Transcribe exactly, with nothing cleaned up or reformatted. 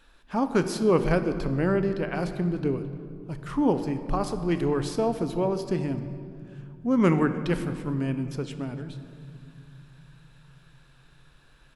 How could Sue have had the temerity to ask him to do it? A cruelty possibly to herself as well as to him. Women were different from men in such matters.